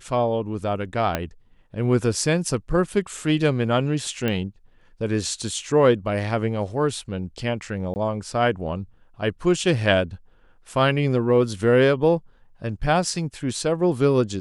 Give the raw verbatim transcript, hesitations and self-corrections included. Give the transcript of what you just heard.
followed without a guide, and with a sense of perfect freedom and unrestraint that is destroyed by having a horseman cantering alongside one, I push ahead, finding the roads variable and passing through several villages